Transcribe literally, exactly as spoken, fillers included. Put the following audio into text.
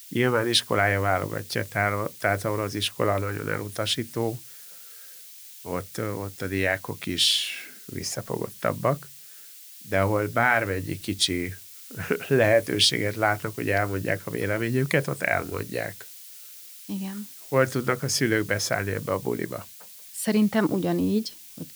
Nyilván iskolája válogatja, tehát ahol az iskola nagyon elutasító, ott, ott a diákok is visszafogottabbak, de ahol bármennyi kicsi lehetőséget látnak, hogy elmondják a véleményüket, ott elmondják. Igen. Hol tudnak a szülők beszállni ebbe a buliba? Szerintem ugyanígy, hogy